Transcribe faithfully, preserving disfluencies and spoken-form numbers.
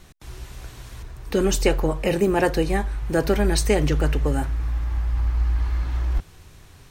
Donostiako erdi maratoia datorren astean jokatuko da.